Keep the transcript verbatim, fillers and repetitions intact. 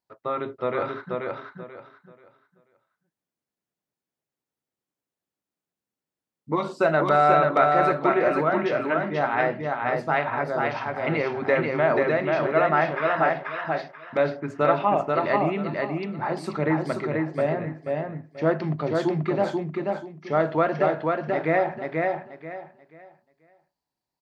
طار الطريقة الطريقة الطريقة بص انا بص انا بكذا كل الالوان شغال فيها عادي، اسمع اي حاجه اسمع اي حاجه عيني وداني وداني شغاله معايا شغاله معايا. بس الصراحه القديم القديم بحسه كاريزما كده، فاهم فاهم شويه ام كلثوم كده كده، شويه ورده ورده نجاح نجاح نجاح.